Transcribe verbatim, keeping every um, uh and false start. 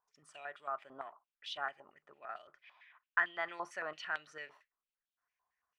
and so I'd rather not share them with the world. And then also in terms of